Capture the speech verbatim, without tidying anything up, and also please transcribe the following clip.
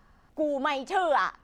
กูไม่เชื่อ